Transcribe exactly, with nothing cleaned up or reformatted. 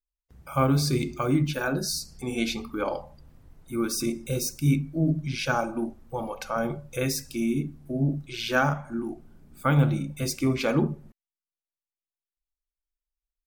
How to say, are you jealous in Haitian Creole? You will say, est-ce que ou jaloux? One more time, est-ce que ou jaloux? Finally, est-ce que ou jaloux?